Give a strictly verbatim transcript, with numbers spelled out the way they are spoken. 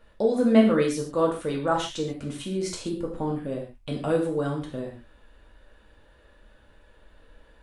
All the memories of Godfrey rushed in a confused heap upon her and overwhelmed her.